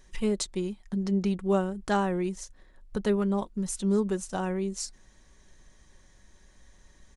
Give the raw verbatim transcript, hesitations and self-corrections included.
appeared to be, and indeed were, diaries, but they were not Mister Milburgh's diaries.